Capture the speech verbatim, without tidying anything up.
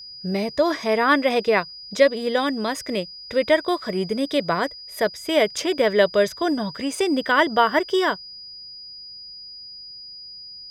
मैं तो हैरान रह गया जब इलॉन मस्क ने ट्विटर को खरीदने के बाद सबसे अच्छे डेवलपर्स को नौकरी से निकाल बाहर किया।